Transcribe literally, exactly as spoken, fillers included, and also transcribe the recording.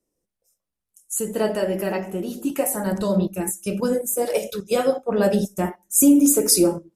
Se trata de características anatómicas que pueden ser estudiados por la vista, sin disección.